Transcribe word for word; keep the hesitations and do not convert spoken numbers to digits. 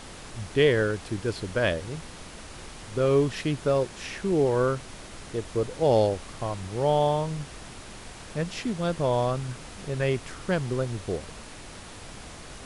dare to disobey, though she felt sure it would all come wrong, and she went on in a trembling voice.